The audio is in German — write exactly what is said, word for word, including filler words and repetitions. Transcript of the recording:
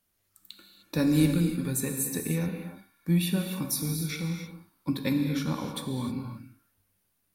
Daneben übersetzte er Bücher französischer und englischer Autoren.